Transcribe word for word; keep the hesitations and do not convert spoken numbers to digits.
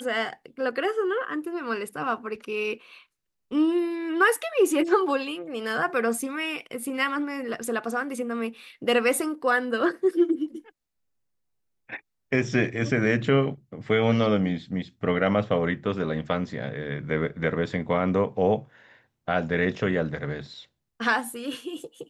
O sea, lo creas o no, antes me molestaba porque mm, no es que me hicieran bullying ni nada, pero sí me, sí nada más me, la- se la pasaban diciéndome de vez en cuando. Ese, ese de hecho fue uno de mis, mis programas favoritos de la infancia, eh, de, de vez en cuando, o Al derecho y al derbez. Ah, sí.